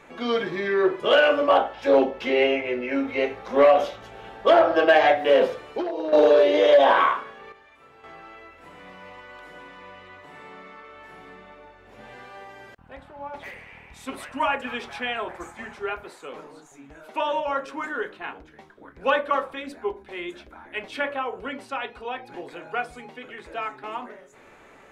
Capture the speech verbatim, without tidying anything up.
Good here. I'm the Macho King and you get crushed. I'm the Madness. Oh yeah. Thanks for watching. Subscribe to this channel for future episodes. Follow our Twitter account. Like our Facebook page and check out Ringside Collectibles at Wrestling Figures dot com